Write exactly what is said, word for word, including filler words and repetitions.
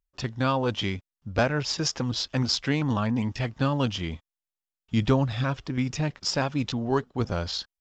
technology, better systems and streamlining technology. You don't have to be tech-savvy to work with us.